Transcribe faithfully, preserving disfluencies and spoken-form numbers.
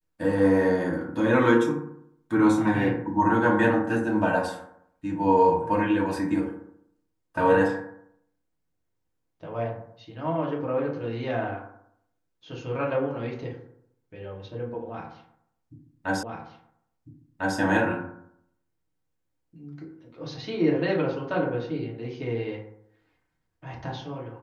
Eh, todavía no lo he hecho, pero se me Ujú. ocurrió cambiar un test de embarazo, tipo ponerle positivo. Está bueno eso. Está bueno. Si no, yo probé el otro día susurrarle a uno, ¿viste? Pero me salió un poco mal. Un poco mal. A S M R. Mm, que- O sea, sí, en realidad para asustarlo, pero sí. Le dije, ah, está solo.